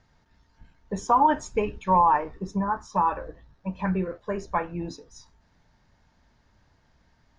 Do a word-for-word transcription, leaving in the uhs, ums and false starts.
The solid-state drive is not soldered and can be replaced by users.